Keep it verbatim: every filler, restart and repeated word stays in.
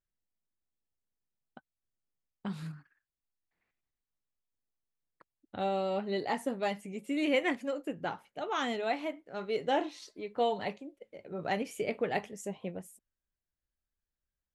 اه للأسف بقى انت جيتيلي هنا في نقطة ضعفي. طبعا الواحد ما بيقدرش يقاوم، أكيد ببقى نفسي آكل أكل صحي بس